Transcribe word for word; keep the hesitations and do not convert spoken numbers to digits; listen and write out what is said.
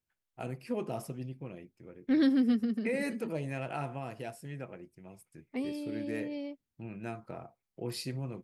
あの、京都遊びに来ないって言われて、えーとか言いながら、あ、まあ、休みだから行きますって言って、それで、えー、うん、なんか、美味しいもの